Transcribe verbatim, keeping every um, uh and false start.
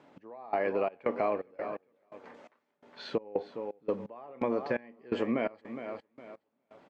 dry that I took out of there. So, so the bottom of the tank is a mess, a mess, a mess.